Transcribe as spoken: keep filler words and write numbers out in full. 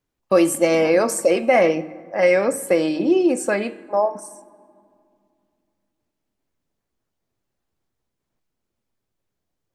Pois é, eu sei bem. É, eu sei. Ih, isso aí, nossa.